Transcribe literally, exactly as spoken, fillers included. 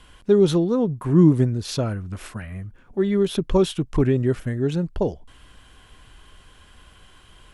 There was a little groove in the side of the frame where you were supposed to put in your fingers and pull.